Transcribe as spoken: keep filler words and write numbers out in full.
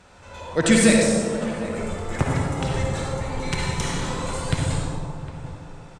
Or two six.